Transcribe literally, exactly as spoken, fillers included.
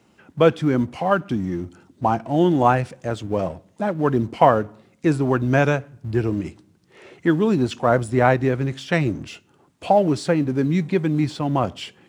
but to impart to you my own life as well. That word impart is the word metadidomi. It really describes the idea of an exchange. Paul was saying to them, you've given me so much.